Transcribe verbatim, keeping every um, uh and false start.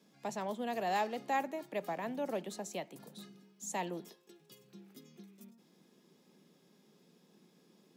Pasamos una agradable tarde preparando rollos asiáticos. ¡Salud!